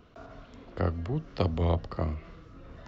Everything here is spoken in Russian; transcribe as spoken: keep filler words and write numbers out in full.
как будто бабка